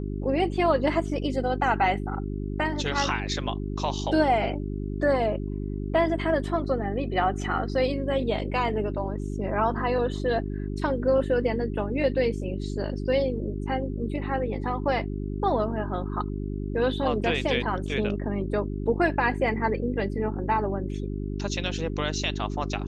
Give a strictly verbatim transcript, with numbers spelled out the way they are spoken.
五月天我觉得他其实一直都是大白嗓，但是他就是喊是吗？靠吼。对对，但是他的创作能力比较强，所以一直在掩盖这个东西。然后他又是唱歌是有点那种乐队形式，所以你参你去他的演唱会氛围会很好。有的时候你在现场听，哦、可能你就不会发现他的音准其实有很大的问题。他前段时间不是现场放假